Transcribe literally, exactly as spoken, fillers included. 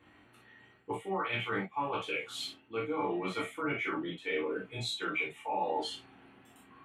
Before entering politics, Legault was a furniture retailer in Sturgeon Falls.